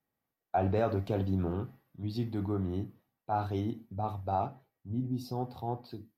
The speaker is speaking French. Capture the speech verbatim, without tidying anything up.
Albert de Calvimont, musique de Gomis, Paris, Barba, mille huit cent trente-quatre.